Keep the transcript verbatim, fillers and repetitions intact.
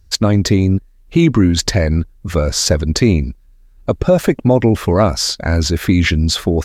nineteen, Hebrews ten, verse seventeen. A perfect model for us, as Ephesians four